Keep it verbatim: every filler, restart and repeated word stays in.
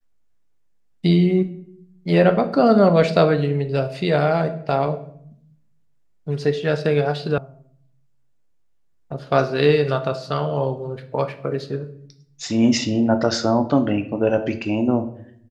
E, e era bacana, eu gostava de me desafiar e tal. Não sei se já chegaste a a fazer natação ou algum esporte parecido. Sim, sim, natação também. Quando eu era pequeno,